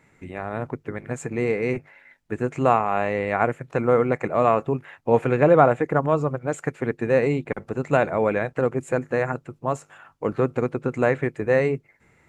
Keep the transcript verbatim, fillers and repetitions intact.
يعني انا كنت من الناس اللي هي ايه، بتطلع إيه، عارف انت اللي هو يقول لك الاول على طول. هو في الغالب على فكره معظم الناس كانت في الابتدائي كانت بتطلع الاول. يعني انت لو جيت سالت اي حد في مصر قلت له انت كنت بتطلع ايه في الابتدائي،